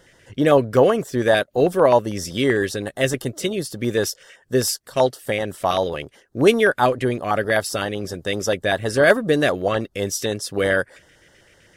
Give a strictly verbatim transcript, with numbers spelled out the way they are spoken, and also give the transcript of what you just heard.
you know, going through that over all these years, and as it continues to be this this cult fan following, when you're out doing autograph signings and things like that, has there ever been that one instance where